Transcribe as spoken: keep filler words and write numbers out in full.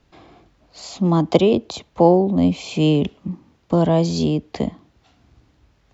смотреть полный фильм паразиты